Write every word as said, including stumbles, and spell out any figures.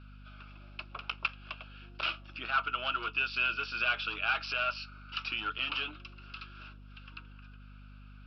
If you happen to wonder what this is, this is actually access to your engine.